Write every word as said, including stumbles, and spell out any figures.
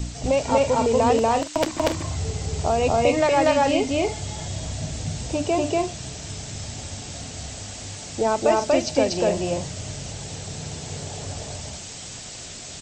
मैं आपको मिला मिला और एक पिन लगा लीजिए। ठीक है ठीक है, यहाँ पर स्टिच कर दिए।